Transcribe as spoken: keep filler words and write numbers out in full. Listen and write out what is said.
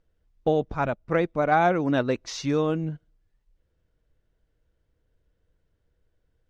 o para preparar una lección